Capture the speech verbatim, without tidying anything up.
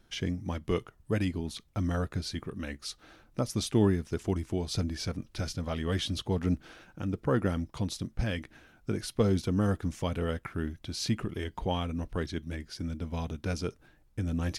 my book, Red Eagles, America's Secret MiGs. That's the story of the forty-fourth seventy-seventh Test and Evaluation Squadron and the program Constant Peg that exposed American fighter aircrew to secretly acquired and operated MiGs in the Nevada desert in the nineteen